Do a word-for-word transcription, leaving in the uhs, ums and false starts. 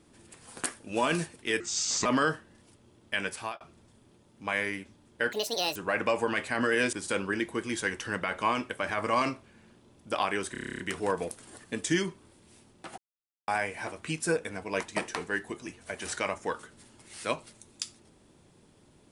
One, it's summer and it's hot. My air conditioning is right above where my camera is. It's done really quickly so I can turn it back on. If I have it on, the audio is going to be horrible. And two, I have a pizza and I would like to get to it very quickly. I just got off work. So,